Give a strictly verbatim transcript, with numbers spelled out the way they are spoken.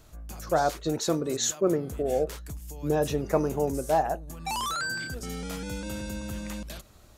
trapped in somebody's swimming pool. Imagine coming home to that.